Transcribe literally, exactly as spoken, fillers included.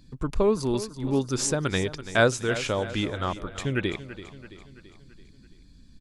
The proposals you will disseminate as there shall be an opportunity.